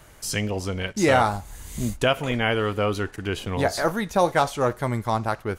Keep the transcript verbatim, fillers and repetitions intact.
singles in it. So yeah. Definitely neither of those are traditionals. Yeah, every Telecaster I've come in contact with